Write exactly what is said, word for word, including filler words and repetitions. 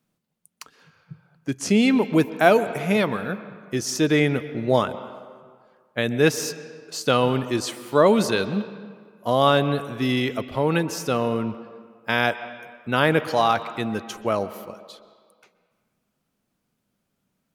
The team without hammer is sitting one, and this stone is frozen on the opponent's stone at nine o'clock in the twelve foot.